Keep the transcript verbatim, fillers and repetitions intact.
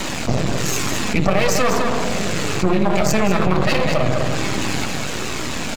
Y para eso tuvimos que hacer un aporte extra.